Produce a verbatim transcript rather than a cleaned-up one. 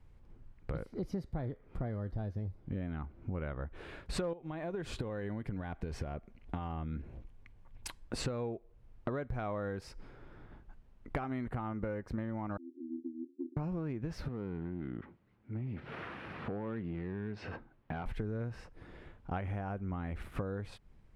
But it's just pri- prioritizing. Yeah, no, whatever. So my other story, and we can wrap this up. Um, so I read Powers, got me into comic books, made me want to. Probably this was maybe four years after this. I had my first